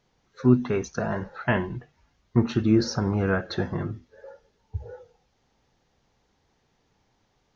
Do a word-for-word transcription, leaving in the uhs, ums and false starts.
Food taster and friend introduced Samira to him.